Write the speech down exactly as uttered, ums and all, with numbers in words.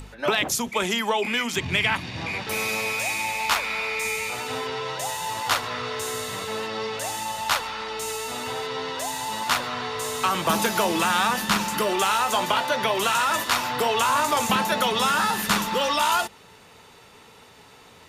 Black superhero music, nigga. I'm about to go live, go live, I'm about to go live, go live, I'm about to go live, go live.